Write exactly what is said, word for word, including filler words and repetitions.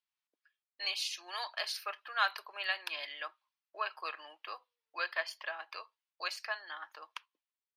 Nessuno è sfortunato come l'agnello, o è cornuto, o è castrato, o è scannato.